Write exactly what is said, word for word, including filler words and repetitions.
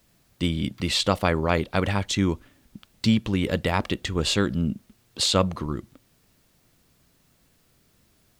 the the stuff I write, I would have to deeply adapt it to a certain subgroup.